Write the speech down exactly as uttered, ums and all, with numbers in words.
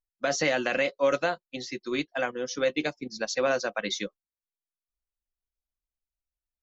Va ser el darrer orde instituït a la Unió Soviètica fins la seva desaparició.